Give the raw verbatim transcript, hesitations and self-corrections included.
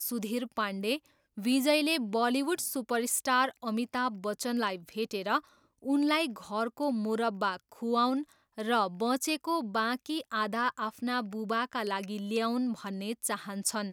Sudhir Pandey, विजयले Bollywood superstar Amitabh बच्चनलाई भेटेर उनलाई घरको मुरब्बा खुवाऊन् र बँचेको बाँकी आधा आफ्ना बुबाका लागि ल्याऊन् भन्ने चाहन्छन्।